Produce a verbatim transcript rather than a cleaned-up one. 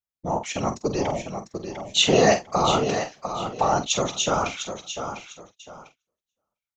option आपको दे रहा हूँ आपको दे रहा हूँ छह आठ आठ पाँच और चार चार चार चार